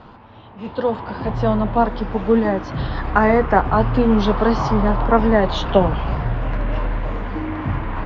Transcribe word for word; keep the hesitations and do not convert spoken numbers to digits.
Ветровка хотела на парке погулять, а это, а ты уже просили отправлять что?